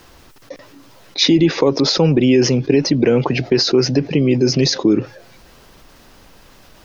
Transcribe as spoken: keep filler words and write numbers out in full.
Tire fotos sombrias em preto e branco de pessoas deprimidas no escuro.